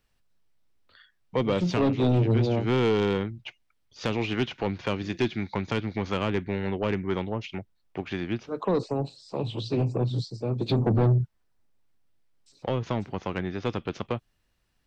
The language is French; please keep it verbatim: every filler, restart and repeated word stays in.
Ouais, bah, Surtout si pour un la jour j'y vais, si tu veux, Tanzanie. euh, tu- si un jour j'y vais, tu pourras me faire visiter, tu me, comme ça, tu me conseilleras les bons endroits, les mauvais endroits, justement, pour que je les évite. D'accord, sans, sans souci, sans souci, c'est un petit problème. Oh, ça, on pourra s'organiser ça, ça peut être sympa.